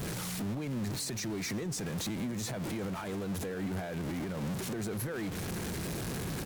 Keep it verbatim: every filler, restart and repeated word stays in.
wind situation incident. You, you just have you have an island there. You had you know there's a very